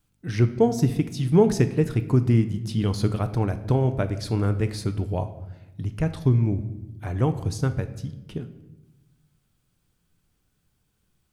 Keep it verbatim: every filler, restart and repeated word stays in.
« Je pense effectivement que cette lettre est codée, dit-il en se grattant la tempe avec son index droit. Les quatre mots à l'encre sympathique